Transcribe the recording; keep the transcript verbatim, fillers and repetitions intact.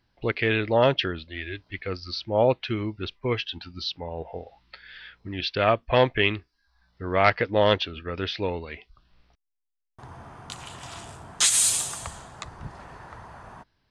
complicated launcher is needed because the small tube is pushed into the small hole. When you stop pumping, the rocket launches rather slowly.